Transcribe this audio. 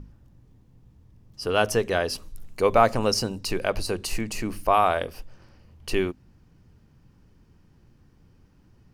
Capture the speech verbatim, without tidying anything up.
So that's it, guys. Go back and listen to episode two twenty-five to